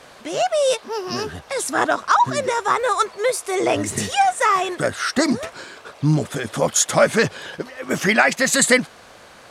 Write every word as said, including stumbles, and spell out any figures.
Baby, es war doch auch in der Wanne und müsste längst hier sein. Das stimmt. Muffelfurzteufel. Vielleicht ist es den